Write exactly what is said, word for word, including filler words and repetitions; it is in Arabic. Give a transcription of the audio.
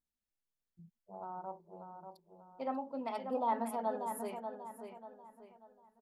يا رب. كده ممكن نأجلها مثلا للصيف.